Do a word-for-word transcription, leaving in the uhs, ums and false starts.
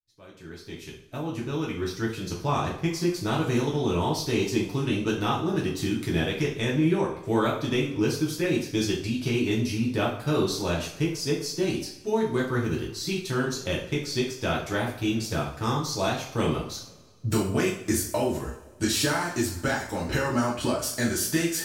By jurisdiction. Eligibility restrictions apply. Pick six not available in all states, including but not limited to Connecticut and New York. For up-to-date list of states, visit d k n g dot co slash pick six states. Void where prohibited. See terms at pick six dot draftkings dot com slash promos. The wait is over. The Chi is back on Paramount Plus, and the stakes